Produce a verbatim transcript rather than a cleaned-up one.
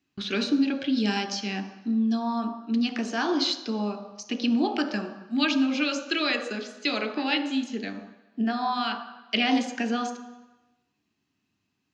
устройству мероприятия. Но мне казалось, что с таким опытом можно уже устроиться всё руководителем. Но реальность оказалась